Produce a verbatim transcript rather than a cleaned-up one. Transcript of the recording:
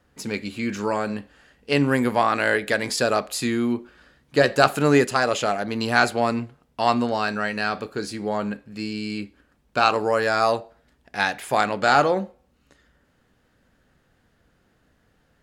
to make a huge run in Ring of Honor, getting set up to get definitely a title shot. I mean, he has one on the line right now because he won the Battle Royale at Final Battle.